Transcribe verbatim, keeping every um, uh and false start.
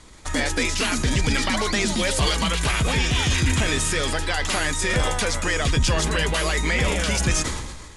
Fast they dropped it. You in the Bible days, boy, it's all about the pop. Hundred sales, I got clientele. Touch bread out the jar, spread white like mayo. Keep snitching.